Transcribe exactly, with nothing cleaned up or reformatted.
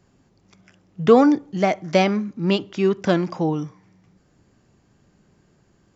don't let them make you turn cold